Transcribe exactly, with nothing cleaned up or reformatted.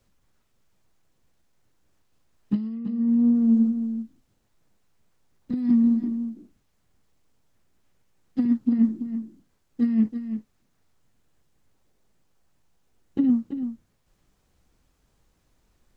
うーん。うん。うん。うん。うん。うん。うん。うん。